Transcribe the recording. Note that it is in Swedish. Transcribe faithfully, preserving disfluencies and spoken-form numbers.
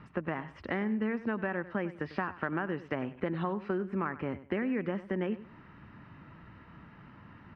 the best, and there's no better place to shop for Mother's Day than Whole Foods Market. They're your destination.